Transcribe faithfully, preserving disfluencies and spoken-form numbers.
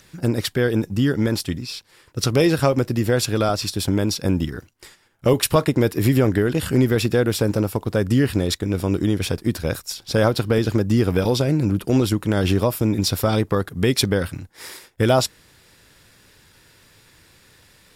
een expert in dier-mensstudies, dat zich bezighoudt met de diverse relaties tussen mens en dier. Ook sprak ik met Vivian Geurlich, universitair docent aan de faculteit Diergeneeskunde van de Universiteit Utrecht. Zij houdt zich bezig met dierenwelzijn en doet onderzoek naar giraffen in safaripark Beekse Bergen. Helaas